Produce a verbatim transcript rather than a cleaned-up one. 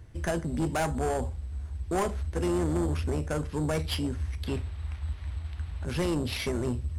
как бибобо, острые и нужные, как зубочистки. Женщины